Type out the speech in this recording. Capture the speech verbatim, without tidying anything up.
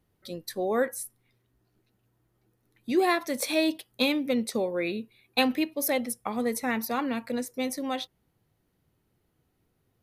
working towards. You have to take inventory, and people say this all the time, so I'm not going to spend too much